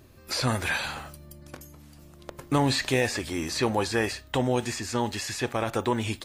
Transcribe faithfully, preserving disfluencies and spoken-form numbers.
Sandra, não esquece que seu Moisés tomou a decisão de se separar da dona Henrique.